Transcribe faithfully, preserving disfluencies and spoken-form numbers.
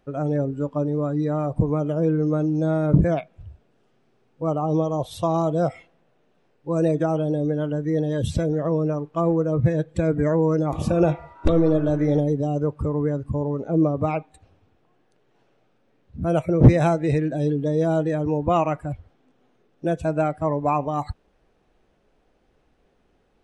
أن يرزقني وإياكم العلم النافع والعمل الصالح، وأن يجعلنا من الذين يستمعون القول فيتبعون أحسنه، ومن الذين إذا ذكروا يذكرون. أما بعد، فنحن في هذه الليالي المباركة نتذاكر بعض أحكام